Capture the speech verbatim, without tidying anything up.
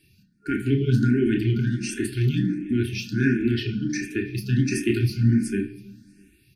Как в любой здоровой демократической стране мы осуществляем в нашем обществе исторические трансформации.